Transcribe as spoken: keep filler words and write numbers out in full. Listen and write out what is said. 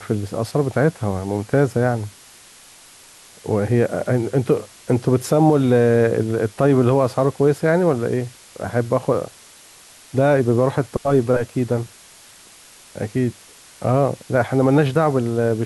في الآثار بتاعتها ممتازة يعني. وهي أن- انتوا انتوا بتسموا ال- ال- الطيب اللي هو أسعاره كويسة يعني ولا ايه؟ احب اخد ده، يبقى بروح الطيب بقى اكيد أنا. اكيد. اه لا، احنا ملناش دعوة بال-